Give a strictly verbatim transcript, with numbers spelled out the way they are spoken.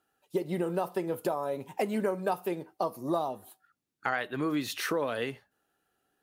Yet you know nothing of dying, and you know nothing of love. All right, the movie's Troy.